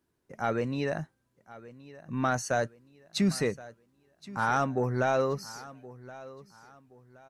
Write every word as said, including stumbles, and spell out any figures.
Avenida Massachusetts, a ambos lados